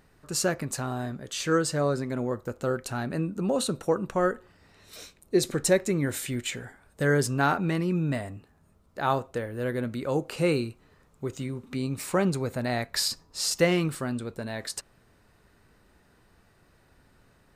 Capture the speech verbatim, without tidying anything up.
The second time, it sure as hell isn't going to work the third time. And the most important part is protecting your future. There is not many men out there that are going to be okay with you being friends with an ex, staying friends with an ex.